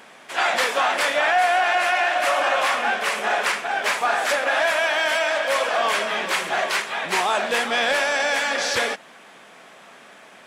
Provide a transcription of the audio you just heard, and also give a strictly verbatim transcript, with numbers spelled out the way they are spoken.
معلم